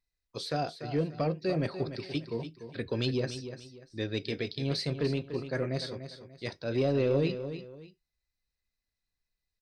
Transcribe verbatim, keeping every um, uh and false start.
O sea, yo en parte me justifico, entre comillas, desde que pequeño siempre me inculcaron eso, y hasta el día de hoy